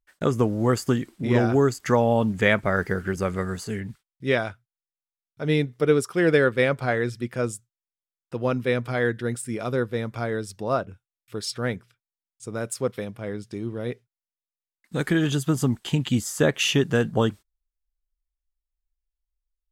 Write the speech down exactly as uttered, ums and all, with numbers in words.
That was the worst, yeah. the worst drawn vampire characters I've ever seen. Yeah. I mean, but it was clear they were vampires because the one vampire drinks the other vampire's blood for strength. So that's what vampires do, right? That could have just been some kinky sex shit that, like,